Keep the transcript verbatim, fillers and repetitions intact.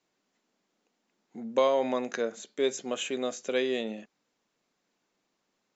бауманка спецмашиностроение